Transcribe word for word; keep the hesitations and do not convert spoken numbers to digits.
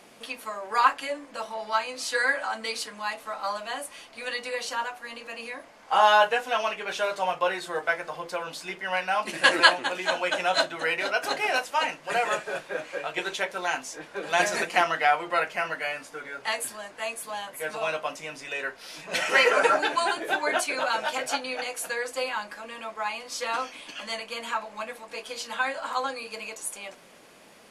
Thank you for rocking the Hawaiian shirt on Nationwide for all of us. Do you want to do a shout out for anybody here? Uh, definitely I want to give a shout out to all my buddies who are back at the hotel room sleeping right now because they don't believe in waking up to do radio. That's okay, that's fine, whatever. I'll give the check to Lance. Lance is the camera guy. We brought a camera guy in the studio. Excellent, thanks Lance. You guys will wind up on T M Z later. Great, we will look forward to um, catching you next Thursday on Conan O'Brien's show. And then again, have a wonderful vacation. How, how long are you going to get to stand?